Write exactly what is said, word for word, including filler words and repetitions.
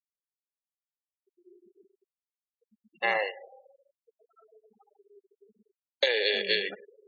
ใช่เออเออเออ